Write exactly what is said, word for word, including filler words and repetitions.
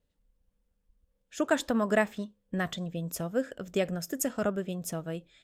Szukasz tomografii naczyń wieńcowych w diagnostyce choroby wieńcowej